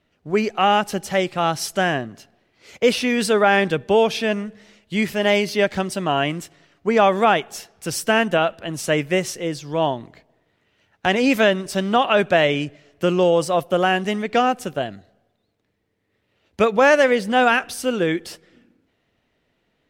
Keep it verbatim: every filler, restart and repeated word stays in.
We are to take our stand. Issues around abortion, euthanasia come to mind. We are right to stand up and say this is wrong, and even to not obey the laws of the land in regard to them. But where there is no absolute